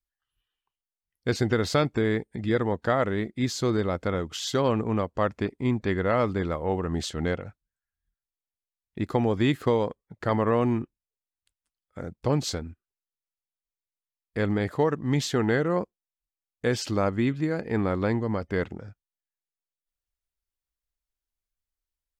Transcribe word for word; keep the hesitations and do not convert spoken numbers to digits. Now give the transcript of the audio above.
Es interesante, Guillermo Carey hizo de la traducción una parte integral de la obra misionera. Y como dijo Cameron uh, Townsend, el mejor misionero es la Biblia en la lengua materna.